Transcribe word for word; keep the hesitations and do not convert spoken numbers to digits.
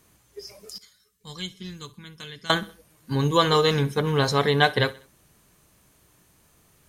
Hogei film dokumentaletan munduan dauden infernu lazgarrienak erakusten dituzte.